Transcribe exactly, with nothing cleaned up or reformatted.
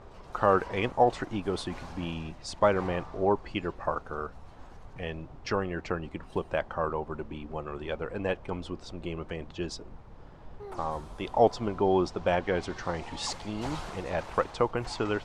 card and alter ego, so you could be Spider-Man or Peter Parker, and during your turn you could flip that card over to be one or the other, and that comes with some game advantages. And, um, the ultimate goal is the bad guys are trying to scheme and add threat tokens to their